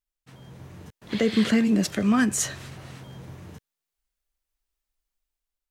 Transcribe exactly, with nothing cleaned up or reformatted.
They've been planning this for months.